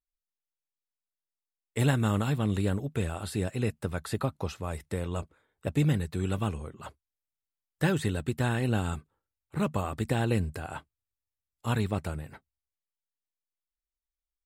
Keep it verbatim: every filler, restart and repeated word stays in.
Elämä on aivan liian upea asia elettäväksi kakkosvaihteella ja pimennetyillä valoilla. Täysillä pitää elää, rapaa pitää lentää. Ari Vatanen.